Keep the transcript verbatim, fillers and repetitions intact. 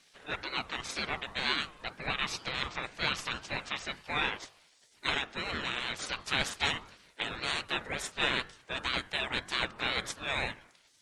What do you consider to be the greatest danger facing churches of Christ? I realize that testing and lack of respect for the authority of God's word